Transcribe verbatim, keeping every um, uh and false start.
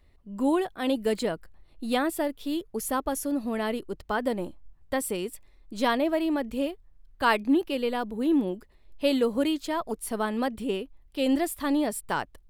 गूळ आणि गजक यांसारखी उसापासून होणारी उत्पादने तसेच जानेवारीमध्ये काढणी केलेला भुईमूग हे लोहरीच्या उत्सवांमध्ये केंद्रस्थानी असतात.